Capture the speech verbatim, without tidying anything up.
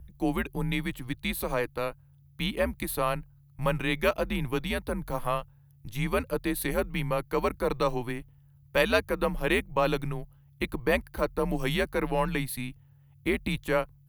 Covid ਉੱਨੀ ਵਿੱਚ ਵਿੱਤੀ ਸਹਾਇਤਾ, ਪੀਐਮ ਕਿਸਾਨ, ਮਨਰੇਗਾ ਅਧੀਨ ਵਧੀਆਂ ਤਨਖਾਹਾਂ, ਜੀਵਨ ਅਤੇ ਸਿਹਤ ਬੀਮਾ ਕਵਰ ਕਰਦਾ ਹੋਵੇ, ਪਹਿਲਾ ਕਦਮ ਹਰੇਕ ਬਾਲਗ਼ ਨੂੰ ਇੱਕ ਬੈਂਕ ਖਾਤਾ ਮੁਹੱਈਆ ਕਰਵਾਉਣ ਲਈ ਸੀ। ਇਹ ਟੀਚਾ